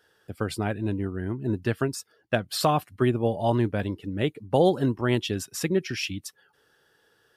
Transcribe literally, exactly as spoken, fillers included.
the first night in a new room, and the difference that soft, breathable, all new bedding can make. Boll and Branch's signature sheets